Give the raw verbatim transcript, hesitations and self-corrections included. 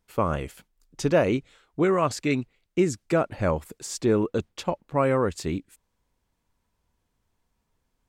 five. Today, we're asking, is gut health still a top priority